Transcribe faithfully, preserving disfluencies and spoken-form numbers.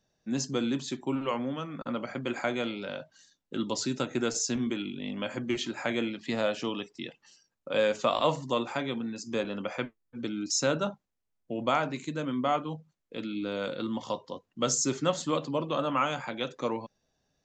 بالنسبة للبس كله عموما أنا بحب الحاجة ال- البسيطة كده، السيمبل، يعني ما بحبش الحاجة اللي فيها شغل كتير. آه، فأفضل حاجة بالنسبة لي أنا بحب السادة، وبعد كده من بعده ال- المخطط. بس في نفس الوقت برضو أنا معايا حاجات كروهة،